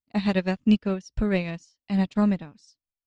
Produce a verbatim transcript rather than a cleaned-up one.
ahead of Ethnikos Piraeus and Atromitos.